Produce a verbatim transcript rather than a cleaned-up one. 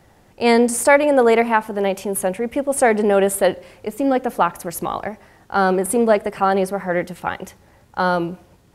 And starting in the later half of the nineteenth century, people started to notice that it seemed like the flocks were smaller. Um, it seemed like the colonies were harder to find. Um,